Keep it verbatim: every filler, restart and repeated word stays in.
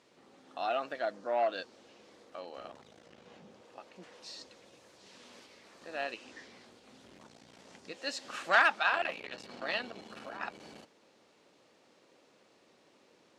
Oh, I don't think I brought it. Oh well. Fucking stupid. Get out of here. Get this crap out of here. This random crap.